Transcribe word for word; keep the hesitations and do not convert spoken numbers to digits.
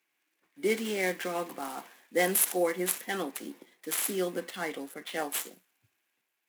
Didier Drogba then scored his penalty to seal the title for Chelsea.